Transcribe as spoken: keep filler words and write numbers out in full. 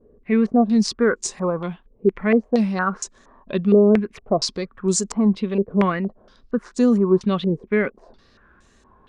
He was not in spirits, however. He praised the house, admired its prospect, was attentive and kind, but still he was not in spirits.